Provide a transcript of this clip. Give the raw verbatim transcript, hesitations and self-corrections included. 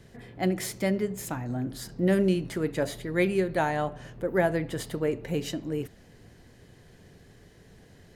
An extended silence, no need to adjust your radio dial, but rather just to wait patiently.